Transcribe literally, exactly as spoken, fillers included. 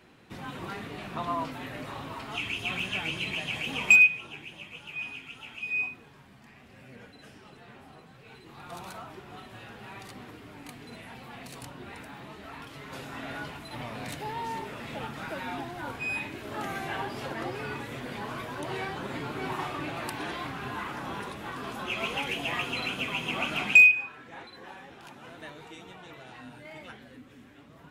好。